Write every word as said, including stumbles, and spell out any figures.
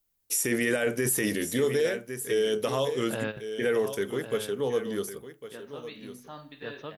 seviyelerde seyrediyor seviyelerde ve seyrediyor e, daha ve özgür evet. fikirler ortaya koyup başarılı olabiliyorsun. Ya tabii insan bir de